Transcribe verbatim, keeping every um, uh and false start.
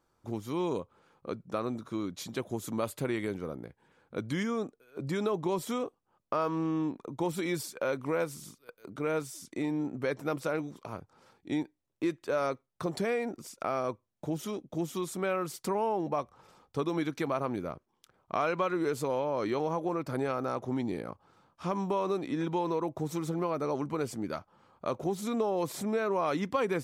고수? 어, 나는 그 진짜 고수 마스터리 얘기하는 줄 알았네. Do you do you know 고수? Um, 고수 is uh, grass grass in Vietnam 쌀국. 아, in, it uh, contains uh, 고수 고수 smell strong. 막 더듬이 이렇게 말합니다. 알바를 위해서 영어 학원을 다녀야 하나 고민이에요. 한 번은 일본어로 고수를 설명하다가 울 뻔했습니다. 아, 고수노 스멜와 이빠이 데스.